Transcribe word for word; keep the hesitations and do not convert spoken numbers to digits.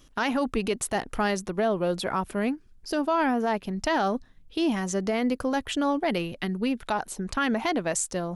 I hope he gets that prize the railroads are offering. So far as I can tell, he has a dandy collection already, and we've got some time ahead of us still.